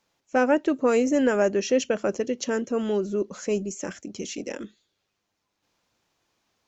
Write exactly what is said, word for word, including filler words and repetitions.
فقط تو پاییز نود و شش به خاطر چند تا موضوع خیلی سختی کشیدم.